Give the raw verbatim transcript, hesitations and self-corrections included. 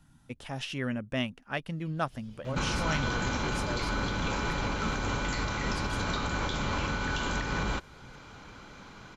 A cashier in a bank. I can do nothing but... What shrine is this?